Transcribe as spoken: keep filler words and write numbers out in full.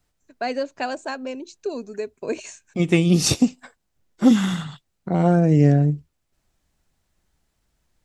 Mas eu ficava sabendo de tudo depois. Entendi. Ai, ai.